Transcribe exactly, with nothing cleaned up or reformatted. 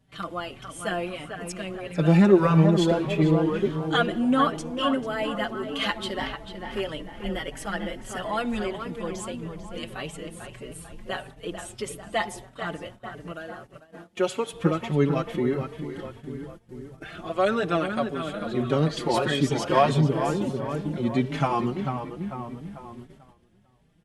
Can't wait. So yeah, it's going really well. Have they had a run on the stage here already? Um, not in a way that would capture that feeling and that excitement. So I'm really looking forward to seeing their faces because that it's just that's part of it. What I love. Joss, what's production week like for you? I've only done a couple of shows. You've done it twice. You did Guys and Guys. You did Carmen.